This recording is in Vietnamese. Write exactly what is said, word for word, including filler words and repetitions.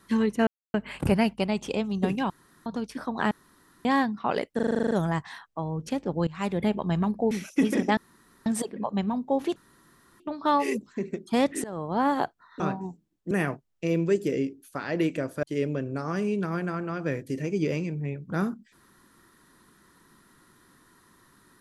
Trời trời, cái này cái này chị em mình nói nhỏ thôi chứ không ai nhá, họ lại tưởng là ồ chết rồi, hai đứa này bọn mày mong cô bây giờ đang đang dịch bọn mày mong Covid đúng không? Chết rồi á. Rồi, Ồ, nào em với chị phải đi cà phê, chị em mình nói nói nói nói về thì thấy cái dự án em hay không đó.